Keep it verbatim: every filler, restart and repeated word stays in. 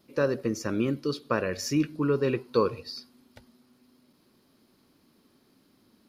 Libreta de pensamientos para el círculo de lectores.